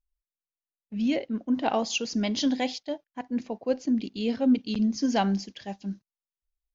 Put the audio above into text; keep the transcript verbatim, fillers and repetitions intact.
Wir im Unterausschuss Menschenrechte hatten vor kurzem die Ehre, mit Ihnen zusammenzutreffen.